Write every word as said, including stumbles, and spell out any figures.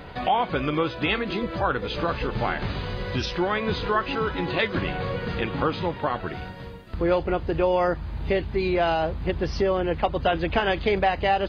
often the most damaging part of a structure fire, destroying the structure integrity and personal property. We opened up the door, hit the uh, hit the ceiling a couple times. It kind of came back at us.